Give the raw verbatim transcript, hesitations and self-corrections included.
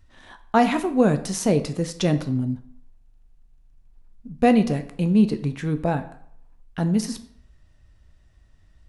I have a word to say to this gentleman." Bennydeck immediately drew back, and Missus